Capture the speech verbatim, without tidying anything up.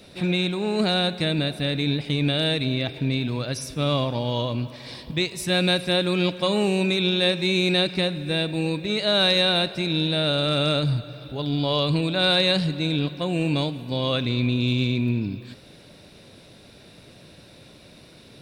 يحملوها كمثل الحمار يحمل أسفارا بئس مثل القوم الذين كذبوا بآيات الله والله لا يهدي القوم الظالمين